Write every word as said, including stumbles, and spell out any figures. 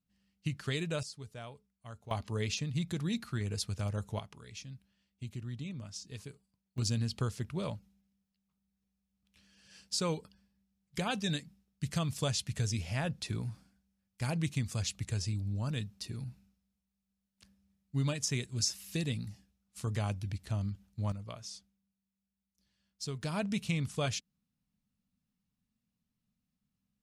He created us without our cooperation. He could recreate us without our cooperation. He could redeem us if it was in his perfect will. So God didn't become flesh because he had to. God became flesh because he wanted to. We might say it was fitting for God to become one of us. So God became flesh